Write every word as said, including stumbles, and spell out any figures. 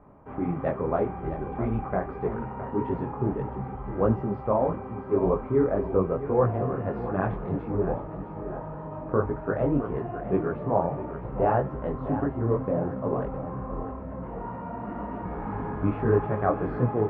three D Deco Light is the three D crack sticker, which is included. Once installed, it will appear as though the Thor hammer has smashed into your wall. Perfect for any kid, big or small, dads and superhero fans alike. Be sure to check out the simple